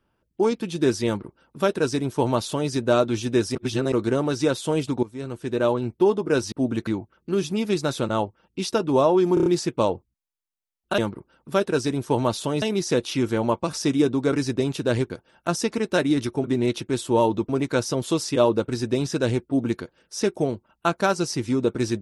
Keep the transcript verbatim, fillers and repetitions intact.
oito de dezembro, vai trazer informações e dados de dezembro de programas e ações do governo federal em todo o Brasil público, nos níveis nacional, estadual e municipal. Dezembro, vai trazer informações. A iniciativa é uma parceria do Presidente da República, a Secretaria de Gabinete Pessoal de Comunicação Social da Presidência da República, SECOM, a Casa Civil da Presidência